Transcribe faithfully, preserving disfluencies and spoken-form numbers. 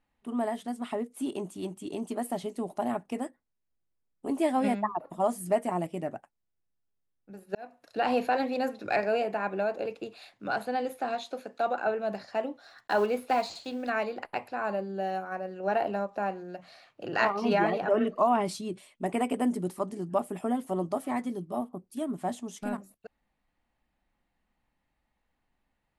طول ملهاش لازمه حبيبتي، انت انت انت بس عشان انت مقتنعه بكده، وانت غاويه امم. تعب، خلاص اثبتي على كده بقى. بالظبط. لا هي فعلا في ناس بتبقى غاويه دعب، اللي هو تقولك ايه، ما اصل انا لسه هشطه في الطبق اول ما ادخله، او لسه هشيل من عليه الاكل على ال... على الورق اللي هو بتاع ال... اه الاكل عادي، يعني عايزه اقول قبل لك اه هشيل، ما كده كده انت بتفضي الاطباق في الحلل، فنضفي عادي الاطباق وحطيها، ما فيهاش مشكله. ما